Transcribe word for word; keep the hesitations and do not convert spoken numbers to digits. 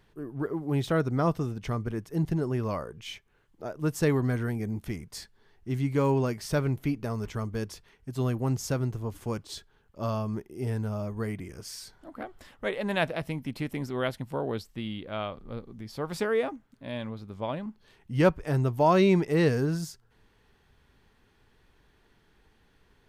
when you start at the mouth of the trumpet, it's infinitely large. Uh, let's say we're measuring it in feet. If you go like seven feet down the trumpet, it's only one seventh of a foot um, in uh, radius. Okay, right. And then I, th- I think the two things that we're asking for was the uh, uh, the surface area, and was it the volume? Yep, and the volume is